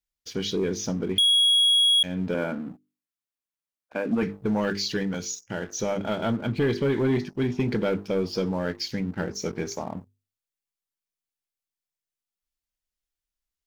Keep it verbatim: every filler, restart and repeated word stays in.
especially as somebody, and um, uh, like the more extremist parts. So uh, I'm I'm curious, what what do you what do you think about those uh, more extreme parts of Islam?